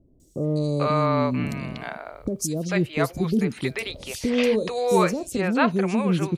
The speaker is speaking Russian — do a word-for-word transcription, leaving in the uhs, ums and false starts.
Софии, Августы, Фредерики, то завтра мы уже